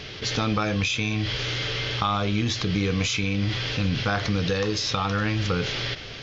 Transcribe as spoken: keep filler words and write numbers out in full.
It's done by a machine. I uh, used to be a machine in back in the days, soldering, but